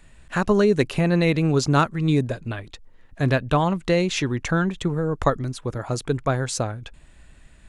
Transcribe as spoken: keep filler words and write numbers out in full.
Happily, the cannonading was not renewed that night, and at dawn of day she returned to her apartments with her husband by her side.